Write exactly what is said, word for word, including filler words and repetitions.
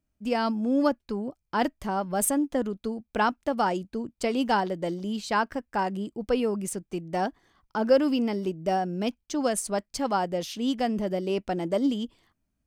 ದ್ಯ ಮೂವತ್ತು ಅರ್ಥ ವಸಂತ ಋತು ಪ್ರಾಪ್ತವಾಯಿತು ಚಳಿಗಾಲದಲ್ಲಿ ಶಾಖಕ್ಕಾಗಿ ಉಪಯೋಗಿಸುತ್ತಿದ್ದ ಅಗರುವಿನಲ್ಲಿದ್ದ ಮೆಚ್ಚುವ ಸ್ವಚ್ಛವಾದ ಶ್ರೀಗಂಧದ ಲೇಪನದಲ್ಲಿ